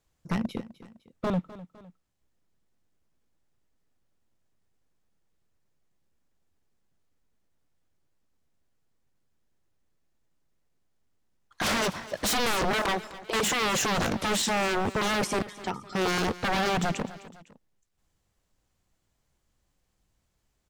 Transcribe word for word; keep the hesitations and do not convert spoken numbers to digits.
感觉。嗯。是有那种一树一树的，就是没有仙人掌和多肉这种。